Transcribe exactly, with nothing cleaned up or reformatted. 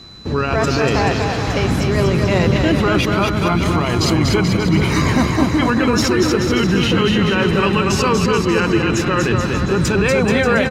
We're at today. Tastes really good. Fresh cut French fries. So we couldn't. We, we were going to save the food to show you guys, but it looked so good we had to get started. But today we are at